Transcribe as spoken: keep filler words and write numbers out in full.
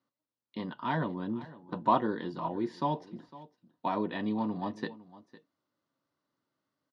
In Ireland, the butter is always salted. Why would anyone want it?